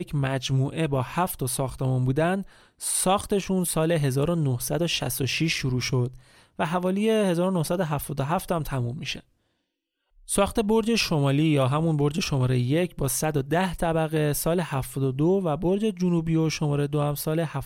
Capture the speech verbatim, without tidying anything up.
یک مجموعه با هفت تا ساختمان بودن، ساختشون سال هزار و نهصد و شصت و شش شروع شد و حوالی هزار و نهصد و هفتاد و هفت هم تموم میشه. ساخت برج شمالی یا همون برج شماره یک با صد و ده طبقه سال هفتاد و دو و برج جنوبی و شماره دو هم سال هفتاد